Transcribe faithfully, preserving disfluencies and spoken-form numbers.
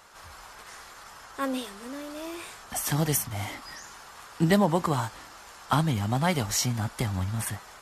雨やまないね。そうですね。でも僕は雨やまないでほしいなって思います。